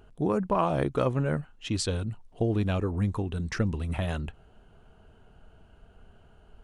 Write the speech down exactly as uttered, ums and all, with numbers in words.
"Goodbye, Governor," she said, holding out a wrinkled and trembling hand.